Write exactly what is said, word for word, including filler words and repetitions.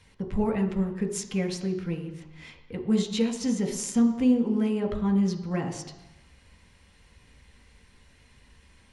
The poor emperor could scarcely breathe. It was just as if something lay upon his breast.